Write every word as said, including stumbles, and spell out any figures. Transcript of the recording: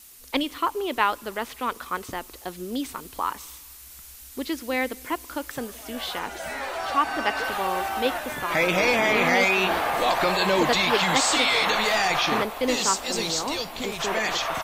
And he taught me about the restaurant concept of mise en place, which is where the prep cooks and the sous chefs chop the vegetables, make the sauce. Hey, hey, hey, hey! Welcome to No D Q C A W Action. And then finish this off the is meal a steel cage match.